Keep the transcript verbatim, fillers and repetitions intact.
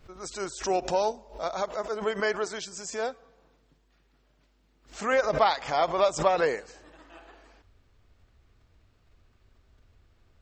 Let's do a straw poll. Uh, have, have anybody made resolutions this year? Three at the back have, but that's about it.